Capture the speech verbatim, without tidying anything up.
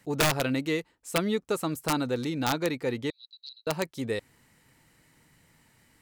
ಉದಾಹರಣೆಗೆ, ಸಂಯುಕ್ತ ಸಂಸ್ಥಾನದಲ್ಲಿ ನಾಗರಿಕರಿಗೆ ಮತದಾನದ ಹಕ್ಕಿದೆ.